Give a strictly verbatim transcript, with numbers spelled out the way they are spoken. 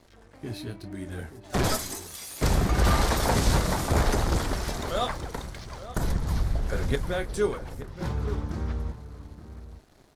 Guess you have to be there. Well, well better get back to it. Get back to it.